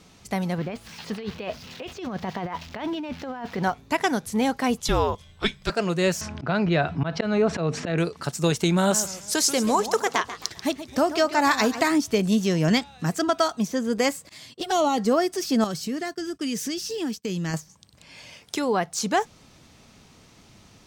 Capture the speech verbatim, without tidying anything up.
下見信です。続いて越後高田雁木ネットワークの高野恒夫会長。はい、高野です。雁木や町屋の良さを伝える活動をしています。そしてもう一方、はい、東京から I ターンしてにじゅうよねん、松本美鈴です。今は上越市の集落づくり推進をしています。今日は千葉